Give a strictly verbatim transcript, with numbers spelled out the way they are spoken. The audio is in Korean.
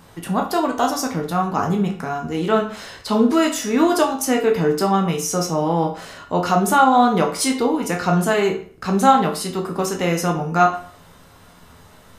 종합적으로 따져서 결정한 거 아닙니까? 근데 이런 정부의 주요 정책을 결정함에 있어서 어, 감사원 역시도 이제 감사의 감사원 역시도 그것에 대해서 뭔가